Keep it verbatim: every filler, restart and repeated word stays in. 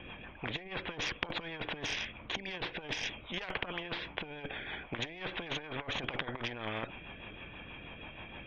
Gdzie jesteś, po co jesteś, kim jesteś, jak tam jest, gdzie jesteś, że jest właśnie taka godzina